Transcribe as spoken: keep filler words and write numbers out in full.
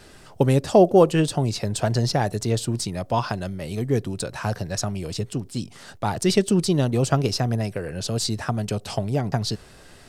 我们也透过就是从以前传承下来的这些书籍呢，包含了每一个阅读者他可能在上面有一些注记，把这些注记呢流传给下面那个人的时候，其实他们就同样像是